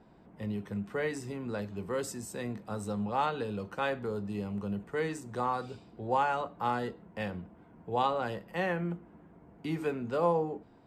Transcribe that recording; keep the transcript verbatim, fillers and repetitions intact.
And you can praise him like the verse is saying, Azamra le'elokai be'odi. I'm going to praise God while I am. While I am, even though